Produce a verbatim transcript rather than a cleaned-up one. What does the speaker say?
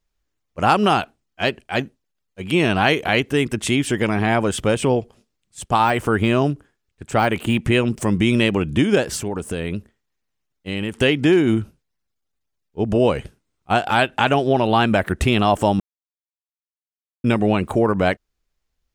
But I'm not I, – I, again, I, I think the Chiefs are going to have a special spy for him to try to keep him from being able to do that sort of thing. And if they do, oh, boy, I, I, I don't want a linebacker teeing off on my number one quarterback.